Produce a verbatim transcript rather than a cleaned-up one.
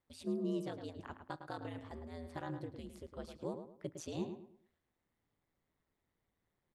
심리적인 압박감을 받는 사람들도 있을 것이고, 그치?